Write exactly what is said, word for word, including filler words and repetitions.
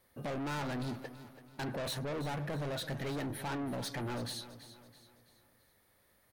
palmar a la nit, en qualsevol barca de les que treien fang dels canals.